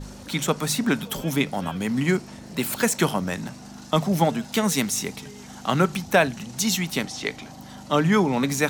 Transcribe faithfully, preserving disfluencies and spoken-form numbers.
qu'il soit possible de trouver en un même lieu des fresques romaines, un couvent du quinzième siècle, un hôpital du dix-huitième siècle, un lieu où l'on exerce